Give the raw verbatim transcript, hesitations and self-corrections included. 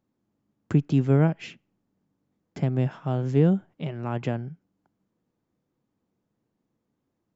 Pritiviraj Thamizhavel and Rajan